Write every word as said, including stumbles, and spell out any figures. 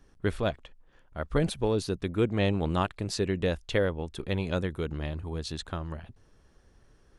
Reflect. Our principle is that the good man will not consider death terrible to any other good man who is his comrade.